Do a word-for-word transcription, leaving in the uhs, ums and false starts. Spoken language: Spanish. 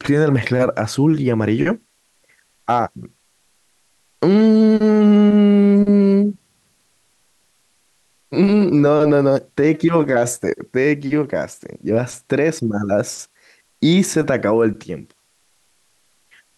tiende al mezclar azul y amarillo. Ah, mm, mm, no, no, no, te equivocaste, te equivocaste. Llevas tres malas y se te acabó el tiempo.